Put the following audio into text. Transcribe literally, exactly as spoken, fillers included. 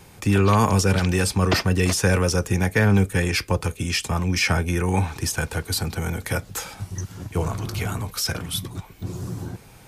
Tilla, az er em dé es Maros megyei szervezetének elnöke, és Pataki István újságíró. Tisztelettel köszöntöm Önöket. Jó napot kívánok, szervusztok!